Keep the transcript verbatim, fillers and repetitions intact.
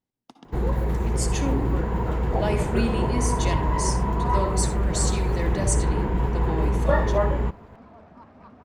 It's true. Life really is generous to those who pursue their destiny, the boy thought.